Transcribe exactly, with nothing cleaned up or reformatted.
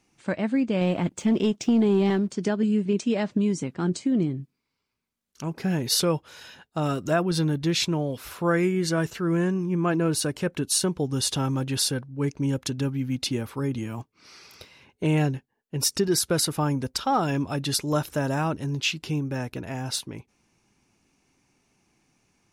For every day at ten eighteen a m to W V T F Music on TuneIn. Okay, so uh, that was an additional phrase I threw in. You might notice I kept it simple this time. I just said, wake me up to W V T F radio. And instead of specifying the time, I just left that out, and then she came back and asked me.